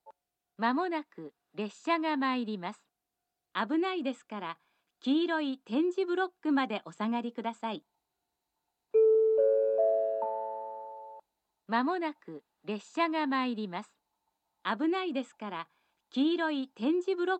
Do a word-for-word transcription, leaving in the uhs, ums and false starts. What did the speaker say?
まもなく列車が参ります。危ないですから、黄色い点字ブロックまでお下がりください。まもなく列車が参ります。危ないですから、黄色い点字ブロッ